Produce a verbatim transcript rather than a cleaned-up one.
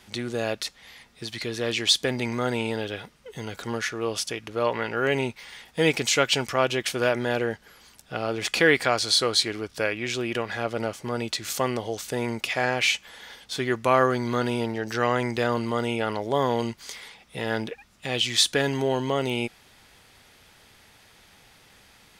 do that is because as you're spending money in a in a commercial real estate development or any any construction project for that matter, uh, there's carry costs associated with that. Usually you don't have enough money to fund the whole thing cash, so you're borrowing money and you're drawing down money on a loan, and as you spend more money,